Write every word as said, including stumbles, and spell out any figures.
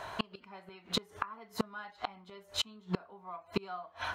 because they've just added so much and just changed the overall feel